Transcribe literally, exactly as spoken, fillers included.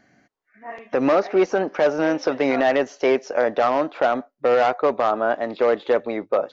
The most recent Presidents of the United States are Donald Trump, Barack Obama, and George W. Bush.